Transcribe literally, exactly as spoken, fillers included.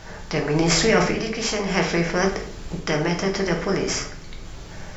The Ministry of Education has referred the matter to the police.